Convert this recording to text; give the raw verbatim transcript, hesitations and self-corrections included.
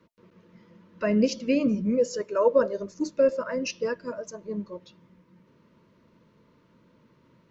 Bei nicht wenigen ist der Glaube an ihren Fußballverein stärker als an ihren Gott.